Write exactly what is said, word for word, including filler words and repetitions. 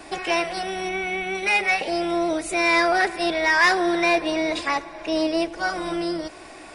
من نبأ موسى وفرعون بالحق لقوم